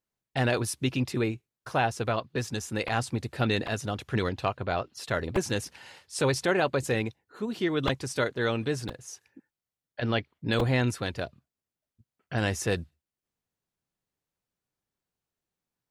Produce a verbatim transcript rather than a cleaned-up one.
and I was speaking to a class about business, and they asked me to come in as an entrepreneur and talk about starting a business. So I started out by saying, who here would like to start their own business? And like no hands went up. And I said,